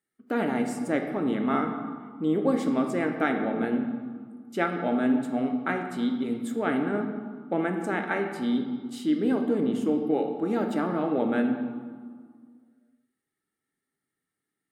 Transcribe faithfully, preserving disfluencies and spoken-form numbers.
带来死在旷野吗？你为什么这样待我们，将我们从埃及引出来呢？我们在埃及岂没有对你说过，不要搅扰我们？